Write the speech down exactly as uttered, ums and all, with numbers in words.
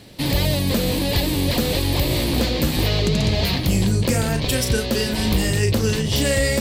You got dressed up in a negligee.